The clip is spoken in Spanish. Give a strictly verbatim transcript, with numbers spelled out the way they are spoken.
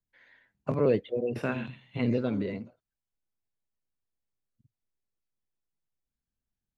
Aprovecho de esa gente también.